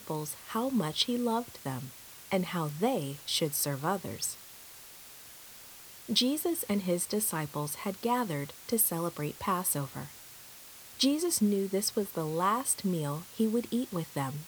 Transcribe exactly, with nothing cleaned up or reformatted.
disciples how much he loved them and how they should serve others. Jesus and his disciples had gathered to celebrate Passover. Jesus knew this was the last meal he would eat with them